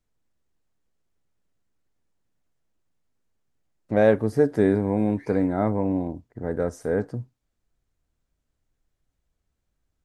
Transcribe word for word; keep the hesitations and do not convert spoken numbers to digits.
É, com certeza. Vamos treinar, vamos, que vai dar certo.